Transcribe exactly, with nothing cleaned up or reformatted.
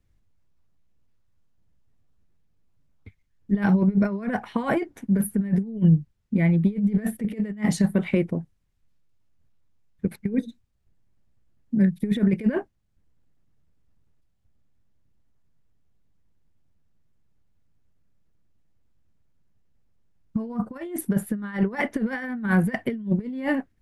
لا، هو بيبقى ورق حائط بس مدهون، يعني بيدي بس كده نقشة في الحيطة. شفتوش؟ ما شفتوش قبل كده؟ هو كويس، بس مع الوقت بقى، مع زق الموبيليا